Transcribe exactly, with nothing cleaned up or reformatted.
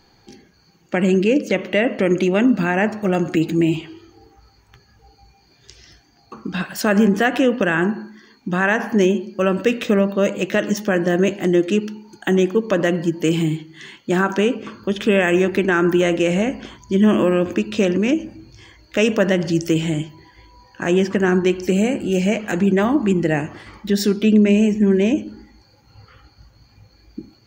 पढ़ेंगे chapter twenty one Bharat Olympic में। स्वाधीनता के उपरांत भारत ने ओलंपिक खेलों को एकल स्पर्धा में अनेकों अनेकों पदक जीते हैं। यहाँ पे कुछ खिलाड़ियों के नाम दिया गया है जिन्होंने ओलंपिक खेल में कई पदक जीते हैं। आइए इसका नाम देखते हैं। ये है अभिनव बिंद्रा, जो शूटिंग में इन्होंने